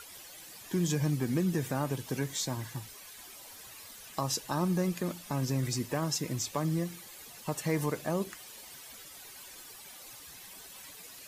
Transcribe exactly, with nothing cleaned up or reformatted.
toen ze hun beminde vader terugzagen. Als aandenken aan zijn visitatie in Spanje had hij voor elk